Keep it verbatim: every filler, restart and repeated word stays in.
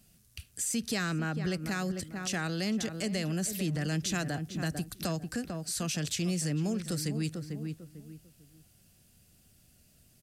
Si chiama Blackout Challenge ed è una sfida lanciata da TikTok, social cinese molto seguito